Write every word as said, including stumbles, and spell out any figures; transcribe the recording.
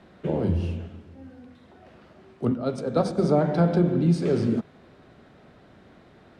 euch. Und als er das gesagt hatte, blies er sie